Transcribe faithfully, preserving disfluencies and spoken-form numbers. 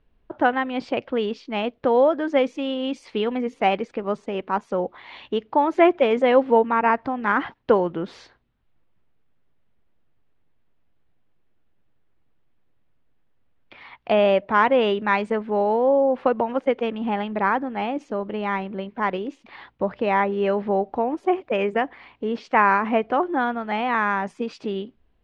Botando na minha checklist, né? Todos esses filmes e séries que você passou. E com certeza eu vou maratonar todos. É, parei, mas eu vou. Foi bom você ter me relembrado, né, sobre a Emily em Paris, porque aí eu vou com certeza estar retornando, né, a assistir.